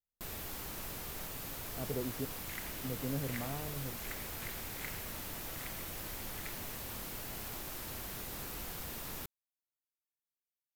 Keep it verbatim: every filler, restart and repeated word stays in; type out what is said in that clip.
Ah, pero ¿y si no tienes hermanos? her-